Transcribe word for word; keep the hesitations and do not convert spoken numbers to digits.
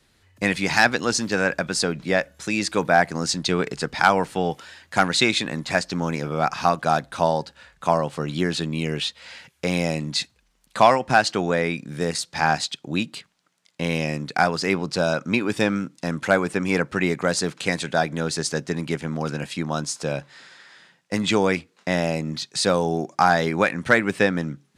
And if you haven't listened to that episode yet, please go back and listen to it. It's a powerful conversation and testimony about how God called Carl for years and years. And Carl passed away this past week, and I was able to meet with him and pray with him. He had a pretty aggressive cancer diagnosis that didn't give him more than a few months to enjoy. And so I went and prayed with him, and